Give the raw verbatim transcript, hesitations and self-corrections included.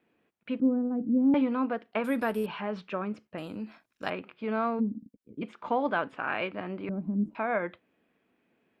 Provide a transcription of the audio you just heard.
People were like, yeah, you know, but everybody has joint pain. Like, you know, it's cold outside and your hands hurt.